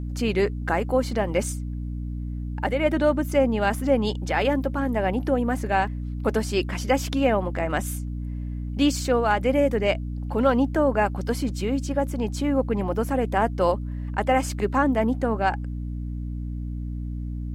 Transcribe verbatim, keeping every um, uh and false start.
用いる外交手段です。アデレード動物園にはすでにジャイアントパンダがに頭いますが、今年貸し出し期限を迎えます。リー首相はアデレードで、このに頭が今年じゅういちがつに中国に戻された後、新しくパンダに頭が